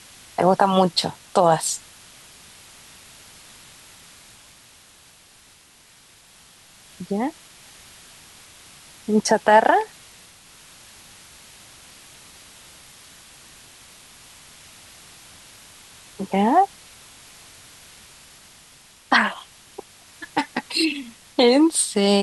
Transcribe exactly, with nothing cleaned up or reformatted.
Me gustan mucho, todas. ¿Ya? ¿En chatarra? ¿Ya? Ah, ¿en serio?